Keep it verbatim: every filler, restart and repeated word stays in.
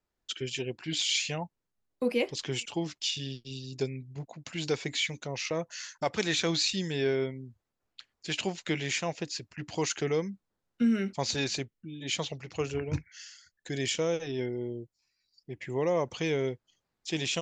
Parce que je dirais plus chien. Ok. Parce que je trouve qu'il donne beaucoup plus d'affection qu'un chat. Après, les chats aussi, mais euh, tu sais, je trouve que les chiens, en fait, c'est plus proche que l'homme. Mhm. Enfin, c'est, c'est... les chiens sont plus proches de l'homme que les chats. Et, euh, et puis voilà, après, euh, tu sais, les chiens,